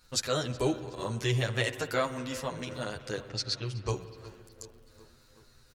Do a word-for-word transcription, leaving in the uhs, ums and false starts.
har skrevet en bog om det her. Hvad er det, der gør, hun ligefrem mener, at der skal skrives en bog?